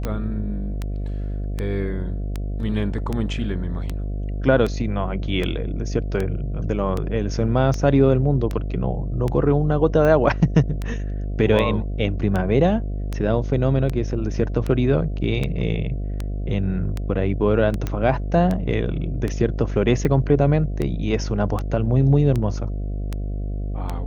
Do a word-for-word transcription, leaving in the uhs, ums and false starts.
tan eh, inminente como en Chile, me imagino. Claro, sí, no, aquí el, el desierto es el, de lo, es el más árido del mundo porque no, no corre una gota de agua. Pero wow. en, en primavera se da un fenómeno que es el desierto florido, que eh, en, por ahí por Antofagasta el desierto florece completamente y es una postal muy muy hermosa. Ah,